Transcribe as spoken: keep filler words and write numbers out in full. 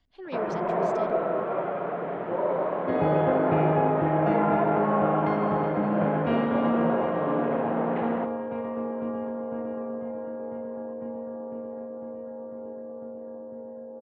Henry was interested.